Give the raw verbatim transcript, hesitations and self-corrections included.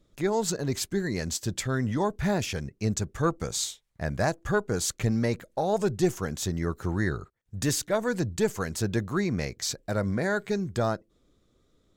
skills and experience to turn your passion into purpose. And that purpose can make all the difference in your career. Discover the difference a degree makes at American dot